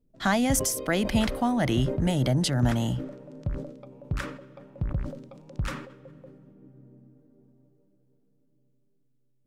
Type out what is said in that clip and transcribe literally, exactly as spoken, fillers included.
Highest spray paint quality made in Germany.